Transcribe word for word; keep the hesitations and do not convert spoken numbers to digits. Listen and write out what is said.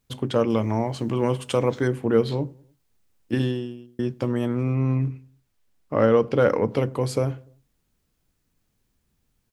escucharla, ¿no? Siempre es bueno escuchar Rápido y Furioso. Y, y también, a ver, otra, otra cosa.